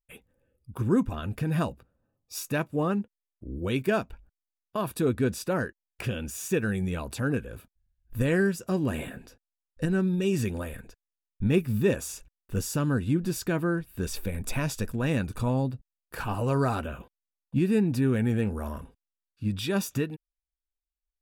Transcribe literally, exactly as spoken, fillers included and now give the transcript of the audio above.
Groupon can help. Step one, wake up. Off to a good start, considering the alternative. There's a land, an amazing land. Make this the summer you discover this fantastic land called Colorado. You didn't do anything wrong. You just didn't